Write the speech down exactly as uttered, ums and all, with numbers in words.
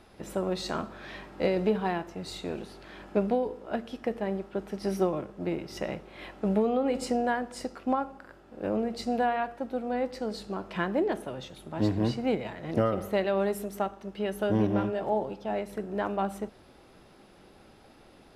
savaşan bir hayat yaşıyoruz. Ve bu hakikaten yıpratıcı, zor bir şey. Bunun içinden çıkmak, onun içinde ayakta durmaya çalışmak, kendinle savaşıyorsun. Başka Hı-hı. bir şey değil yani. yani evet. Kimseyle o resim sattım, piyasa Hı-hı. bilmem ne, o hikayesinden bahset.